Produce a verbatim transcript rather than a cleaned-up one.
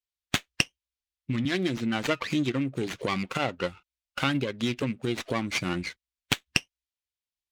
Munyaanyazi naaza kuhingira omu kwezi kwa mukaaga kandi ageete omu kwezi kwa mushanju.